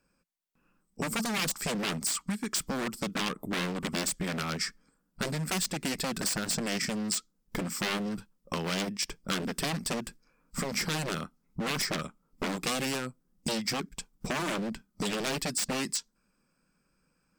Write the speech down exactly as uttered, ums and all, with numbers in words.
Over the last few months, we've explored the dark world of espionage and investigated assassinations, confirmed, alleged, and attempted, from China, Russia, Bulgaria, Egypt, Poland, the United States,